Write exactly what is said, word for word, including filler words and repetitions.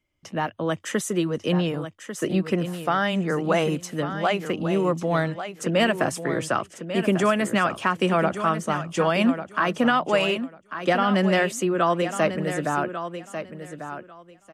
to that electricity within that you electricity so that you can find your way to the life that you were born to manifest for yourself. You can join us now at kathy heller dot com slash join. I cannot wait. Get on in there, see what all the excitement is about.